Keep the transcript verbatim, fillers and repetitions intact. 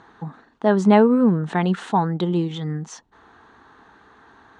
There was no room for any fond delusions.